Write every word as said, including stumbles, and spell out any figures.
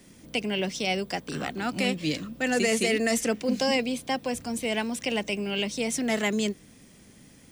tecnología educativa, ¿no? Ah, que, muy bien. Bueno, sí, desde sí. nuestro punto de vista, pues consideramos que la tecnología es una herramienta